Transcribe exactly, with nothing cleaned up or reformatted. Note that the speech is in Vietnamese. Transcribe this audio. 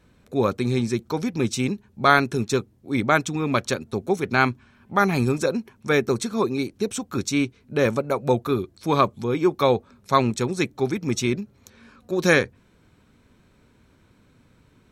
của tình hình dịch covid mười chín, Ban Thường trực Ủy ban Trung ương Mặt trận Tổ quốc Việt Nam ban hành hướng dẫn về tổ chức hội nghị tiếp xúc cử tri để vận động bầu cử phù hợp với yêu cầu phòng chống dịch covid mười chín. Cụ thể,